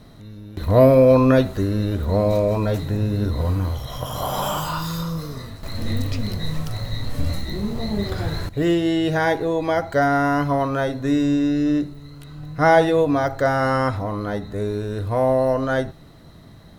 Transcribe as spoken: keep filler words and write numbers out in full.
Hòn này từ hòn này từ hòn hi hai ô ma ca hòn này từ hai ô ma ca hòn này từ hòn này